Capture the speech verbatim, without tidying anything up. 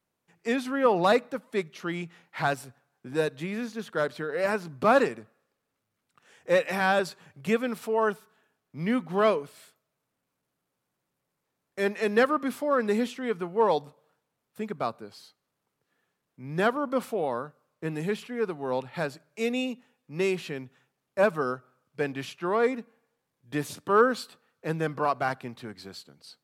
Israel, like the fig tree has that Jesus describes here, it has budded. It has given forth new growth. And, and never before in the history of the world, think about this, never before in the history of the world has any nation ever been destroyed, dispersed, and then brought back into existence.